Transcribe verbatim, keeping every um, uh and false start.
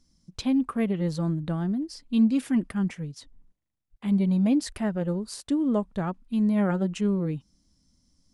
ten creditors on the diamonds in different countries, and an immense capital still locked up in their other jewellery.